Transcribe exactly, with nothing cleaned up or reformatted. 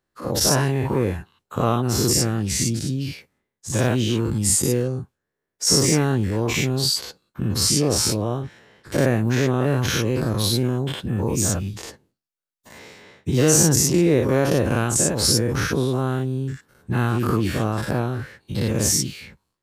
obsahuje plán sociálních sítích, zdraví životních styl, sociální volnost nebo síla slova, které může mladého člověka rozvinout nebo zabít. Výrazem cíl je pojaté práce o sebepoškozování, návykových látkách i depresích.